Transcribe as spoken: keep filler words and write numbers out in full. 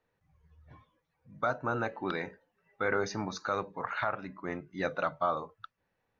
Batman acude, pero es emboscado por Harley Quinn y atrapado.